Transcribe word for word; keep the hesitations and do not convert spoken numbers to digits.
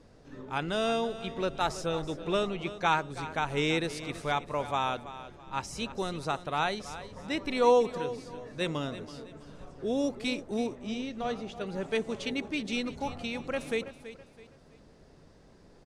A não implantação do plano de cargos e carreiras, que foi aprovado há cinco anos atrás, dentre outras demandas. O que, o, e nós estamos repercutindo e pedindo com que o prefeito